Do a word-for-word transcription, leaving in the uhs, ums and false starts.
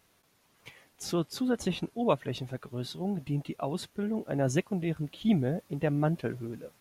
Zur zusätzlichen Oberflächenvergrößerung dient die Ausbildung einer sekundären Kieme in der Mantelhöhle.